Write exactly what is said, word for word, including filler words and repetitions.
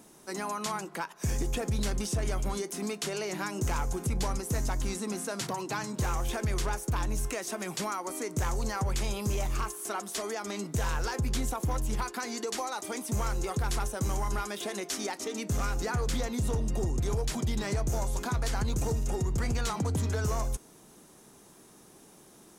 Anya wanwanka itwa binya bi sha ya ho yetimi kele hanga koti bo me search accuse me some tonganja hwe me rasta ni scare hwe me ho a wo say da wonya wo him me hustle I'm sorry I'm in da life begins at forty how can you the ball at twenty-one the okasa sem no wamra me hwe na chi a cheni plan ya obi ani zongo the wo kudi na your boss ka be da ni konko we bringing lambo to the lot